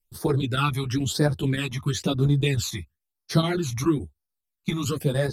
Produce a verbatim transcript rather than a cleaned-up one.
formidável de um certo médico estadunidense, Charles Drew, que nos oferece